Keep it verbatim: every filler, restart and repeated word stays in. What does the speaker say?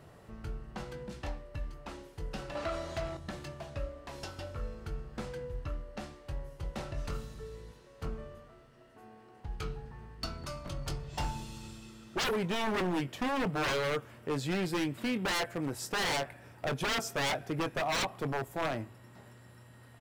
What we do when we tune a boiler is using feedback from the stack, adjust that to get the optimal flame.